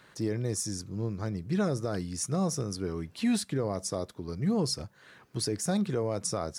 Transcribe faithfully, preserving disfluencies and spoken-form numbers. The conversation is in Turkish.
Diğerine siz bunun hani biraz daha iyisini alsanız ve o iki yüz kilowatt saat kullanıyor olsa bu seksen kilowatt saat